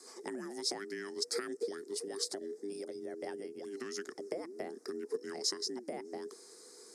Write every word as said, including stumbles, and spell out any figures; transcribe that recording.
And we have this idea of this template, this Western, what you do is you get a backbone, and you put the L S S in the backbone.